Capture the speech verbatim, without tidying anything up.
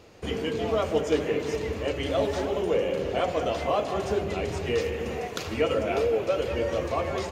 fifty raffle tickets and be eligible to win half of the Hot for tonight's game. The other half will benefit the Hot for